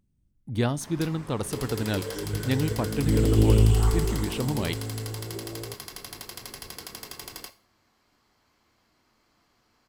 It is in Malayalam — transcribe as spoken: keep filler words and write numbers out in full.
ഗ്യാസ് വിതരണം തടസ്സപ്പെട്ടതിനാൽ ഞങ്ങൾ പട്ടിണി കിടന്നപ്പോൾ എനിക്ക് വിഷമമായി.